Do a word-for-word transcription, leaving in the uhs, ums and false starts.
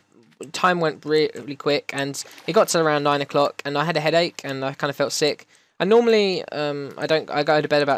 time went really quick, and it got to around nine o'clock, and I had a headache, and I kind of felt sick. And normally, um, I don't. I go to bed about